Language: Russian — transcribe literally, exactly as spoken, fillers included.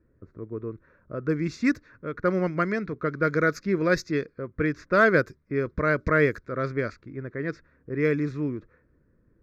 двадцатого года он довисит к тому моменту, когда городские власти представят проект развязки и, наконец, реализуют